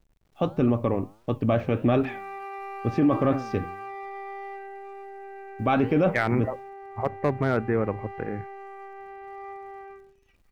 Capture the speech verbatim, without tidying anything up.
حط المكرونه، حط بقى شويه ملح وتسيب المكرونه تتسلق. وبعد كده يعني انت بت... بحط طب ميه قد ايه ولا بحط ايه؟